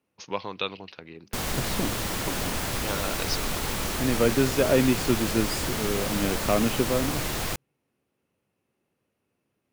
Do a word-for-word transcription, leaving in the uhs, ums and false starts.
Aufmachen und dann runtergehen. Ach so, okay. Ja, also Ne, weil das ist ja eigentlich so dieses, äh, amerikanische Weihnachten.